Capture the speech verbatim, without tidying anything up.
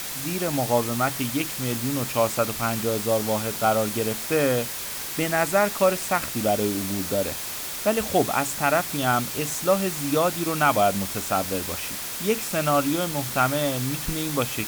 زیر مقاومت یک میلیون و چهارصد و پنجاه هزار واحد قرار گرفته، به نظر کار سختی برای عبور داره. ولی خب از طرفی هم اصلاح زیادی رو نباید متصور باشید. یک سناریو محتمل میتونه این باشه